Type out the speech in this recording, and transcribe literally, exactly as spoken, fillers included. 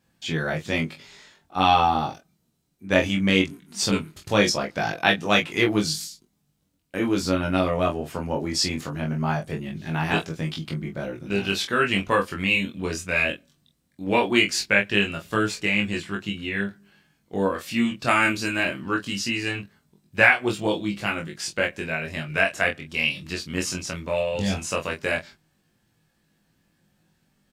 year. I think uh, that he made some plays like that. I like it was it was on another level from what we've seen from him, in my opinion. And I have to think he can be better than that. The discouraging part for me was that what we expected in the first game, his rookie year, or a few times in that rookie season, that was what we kind of expected out of him, that type of game, just missing some balls yeah. and stuff like that.